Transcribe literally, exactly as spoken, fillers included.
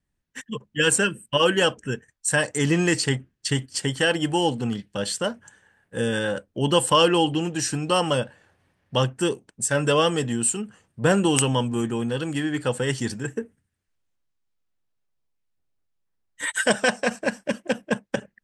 Ya sen faul yaptı. Sen elinle çek, çek, çeker gibi oldun ilk başta. Ee, o da faul olduğunu düşündü ama baktı sen devam ediyorsun. Ben de o zaman böyle oynarım gibi bir kafaya girdi.